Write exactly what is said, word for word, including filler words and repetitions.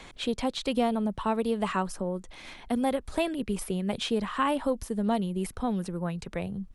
She touched again on the poverty of the household, and let it plainly be seen that she had high hopes of the money these poems were going to bring.